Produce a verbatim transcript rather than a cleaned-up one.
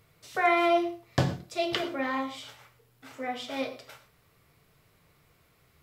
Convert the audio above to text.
Spray. Take your brush, brush it.